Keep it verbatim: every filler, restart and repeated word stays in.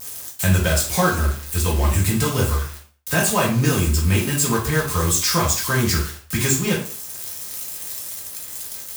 And the best partner is the one who can deliver. That's why millions of maintenance and repair pros trust Grainger, because we have